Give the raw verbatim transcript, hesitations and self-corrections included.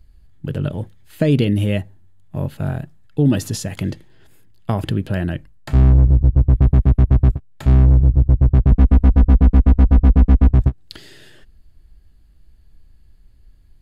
with a little fade in here of uh, almost a second after we play a note.